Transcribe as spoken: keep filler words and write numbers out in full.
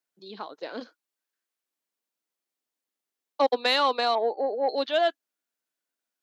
你好这样。哦，没有没有，我我我我觉得